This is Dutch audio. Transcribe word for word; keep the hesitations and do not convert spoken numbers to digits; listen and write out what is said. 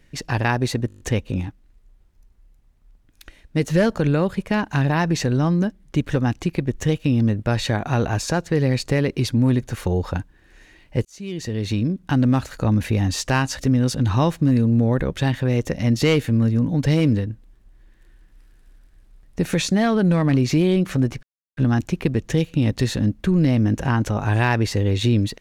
is Arabische betrekkingen. Met welke logica Arabische landen diplomatieke betrekkingen met Bashar al-Assad willen herstellen is moeilijk te volgen. Het Syrische regime, aan de macht gekomen via een staatsgreep, heeft inmiddels een half miljoen moorden op zijn geweten en zeven miljoen ontheemden. De versnelde normalisering van de diplomatieke betrekkingen tussen een toenemend aantal Arabische regimes